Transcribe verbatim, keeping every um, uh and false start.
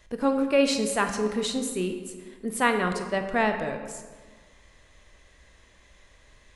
The congregation sat in cushioned seats and sang out of their prayer books.